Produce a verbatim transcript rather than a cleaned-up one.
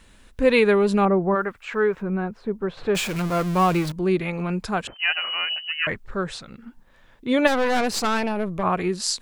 Pity there was not a word of truth in that superstition about bodies bleeding when touched by the right person. You never got a sign out of bodies.